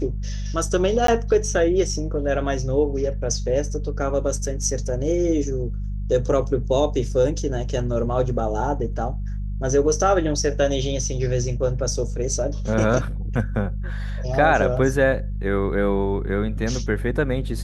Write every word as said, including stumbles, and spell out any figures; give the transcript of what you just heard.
Mas também da época de sair, assim, quando era mais novo, ia pras festas, tocava bastante sertanejo, o próprio pop e funk, né, que é normal de balada e tal. Mas eu gostava de um sertanejinho, assim, de vez em quando pra sofrer, sabe? Aham. É, Cara, pois é, eu, eu, eu entendo perfeitamente isso.